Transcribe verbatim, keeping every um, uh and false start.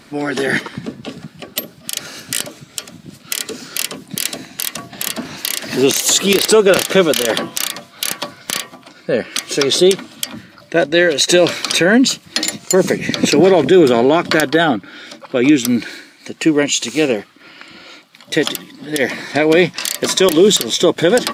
More there. The ski is still got a pivot there. There. So you see, that there, it still turns. Perfect. So what I'll do is I'll lock that down by using the two wrenches together. There. That way, it's still loose. It'll still pivot.